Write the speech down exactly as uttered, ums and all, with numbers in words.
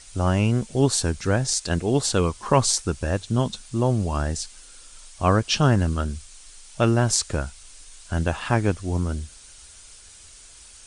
Lying also dressed, and also across the bed, not longwise, are a Chinaman, a Lascar, and a haggard woman.